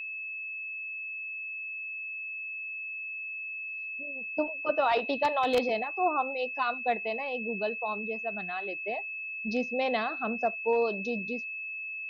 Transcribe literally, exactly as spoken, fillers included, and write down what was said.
तुमको तो आईटी का नॉलेज है ना, तो हम एक काम करते हैं ना, एक गूगल फॉर्म जैसा बना लेते हैं जिसमें ना हम सबको जिस जिस